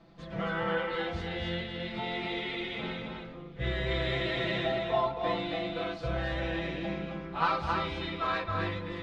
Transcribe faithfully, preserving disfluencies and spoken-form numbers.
It won't be the same. I'll see my baby.